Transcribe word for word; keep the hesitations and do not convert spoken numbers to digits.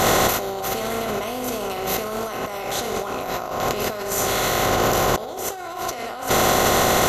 or feeling amazing and feeling like they actually want your help, because all so often us